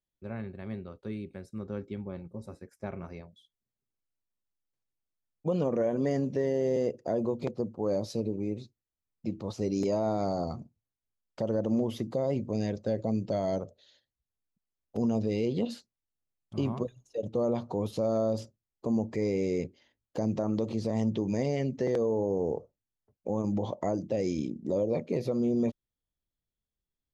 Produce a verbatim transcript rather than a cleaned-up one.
entrar en el entrenamiento. Estoy pensando todo el tiempo en cosas externas, digamos. Bueno, realmente algo que te pueda servir, tipo, sería cargar música y ponerte a cantar una de ellas y Ajá. pues hacer todas las cosas como que cantando quizás en tu mente o, o en voz alta y la verdad que eso a mí me